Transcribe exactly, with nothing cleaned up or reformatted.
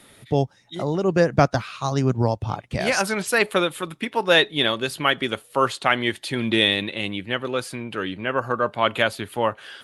a little bit about the Hollywood Raw podcast. Yeah, I was going to say for the for the people that, you know, this might be the first time you've tuned in and you've never listened or you've never heard our podcast before,